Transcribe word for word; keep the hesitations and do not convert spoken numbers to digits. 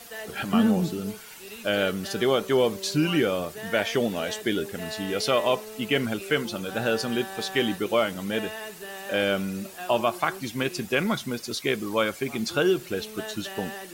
mange år siden. Um, så det var, det var tidligere versioner af spillet, kan man sige. Og så op igennem halvfemserne, der havde sådan lidt forskellige berøringer med det. Um, og var faktisk med til Danmarksmesterskabet, hvor jeg fik en tredjeplads på et tidspunkt.